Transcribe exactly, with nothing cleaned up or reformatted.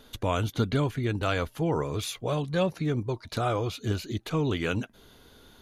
corresponds to Delphian Diaphoros, while Delphian Boukatios is Aetolian.